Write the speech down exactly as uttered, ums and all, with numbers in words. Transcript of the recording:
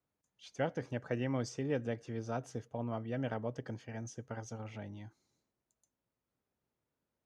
В-четвертых, необходимы усилия для активизации в полном объеме работы Конференции по разоружению.